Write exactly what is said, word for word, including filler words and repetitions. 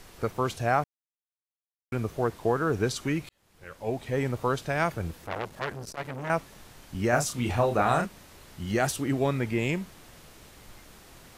the first half in the fourth quarter. This week, they're okay in the first half and fell apart in the second half. Yes, we held on. Yes, we won the game.